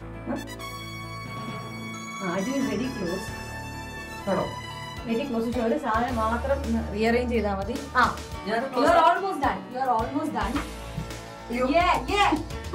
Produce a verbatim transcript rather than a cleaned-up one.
Huh? Aju is very close. Hello. Very close to shoulder. Sara maatram rearrange cheyda madi. Ah. You are almost done. You are almost done. You. Yeah, yeah.